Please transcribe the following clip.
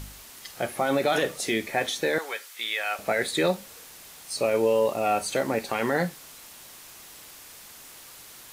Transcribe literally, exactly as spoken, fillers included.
I finally got it to catch there with the uh, fire steel. So I will uh, start my timer.